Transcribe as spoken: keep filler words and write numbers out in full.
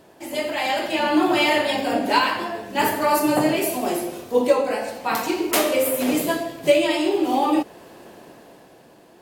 Dizer para ela que ela não era minha candidata nas próximas eleições, porque o Partido Progressista tem aí um nome